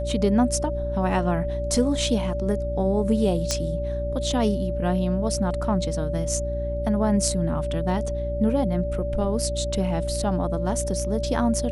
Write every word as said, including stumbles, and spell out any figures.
She did not stop, however, till she had lit all the eighty, but Shahi Ibrahim was not conscious of this, and when soon after that Nureddin proposed to have some other lustres lit, he answered,